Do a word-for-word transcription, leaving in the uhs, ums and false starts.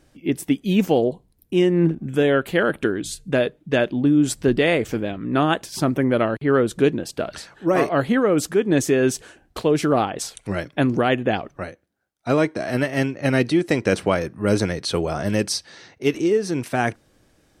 it's the evil in their characters that that lose the day for them, not something that our hero's goodness does. Right. Our, our hero's goodness is close your eyes, right, and ride it out. Right. I like that, and and and I do think that's why it resonates so well. And it's it is in fact